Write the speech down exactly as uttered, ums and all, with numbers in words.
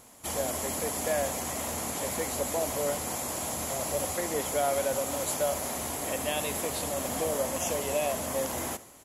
Yeah, they fixed that. They fixed the bumper uh, for the previous driver that I messed up. And now they're fixing on the mirror. I'm going to show you that. And then